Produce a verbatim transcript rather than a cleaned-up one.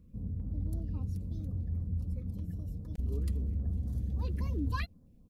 He has speed. So this is speed. We're going down.